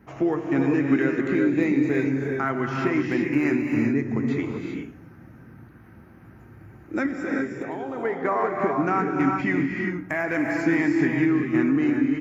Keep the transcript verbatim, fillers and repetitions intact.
Fourth, in iniquity, as the King James says, I was shapen in iniquity. Let me say this, the only way God could not impute Adam's sin to you and me